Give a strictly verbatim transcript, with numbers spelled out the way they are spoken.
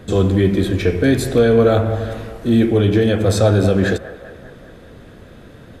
od dvije tisuće petsto eura i uređenje fasade za više